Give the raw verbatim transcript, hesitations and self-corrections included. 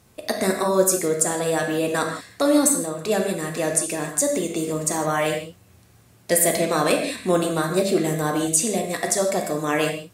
အတန်အော်ကြီးကိုကြားလိုက်ရပြီးတဲ့နောက်သုံးယောက်စလုံးတယောက်မျက်နှာတယောက်ကြီးကစက်သေးသေးကုန်ကြပါတယ်။တစ်ဆက်ထဲမှာပဲမိုနီမာမျက်ဖြူလန်းသွားပြီးခြေလက်များအကြောကတ်ကုန်ပါတယ်